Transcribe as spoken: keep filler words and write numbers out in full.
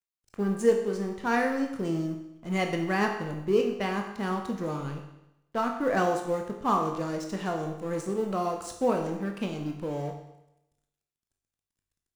When Zip was entirely clean and had been wrapped in a big bath towel to dry, Doctor Ellsworth apologized to Helen for his little dog spoiling her candy pull.